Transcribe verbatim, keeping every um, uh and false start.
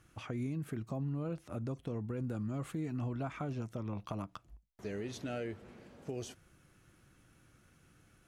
الصحيين في الكومنولث الدكتور بريندا ميرفي أنه لا حاجة للقلق. There is no force